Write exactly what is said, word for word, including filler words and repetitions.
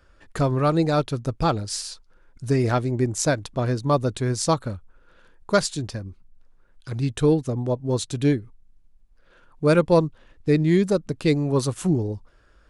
come running out of the palace, they having been sent by his mother to his succour, questioned him, and he told them what was to do. Whereupon they knew that the king was a fool,